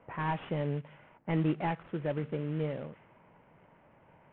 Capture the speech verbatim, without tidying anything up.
passion, and the X was everything new.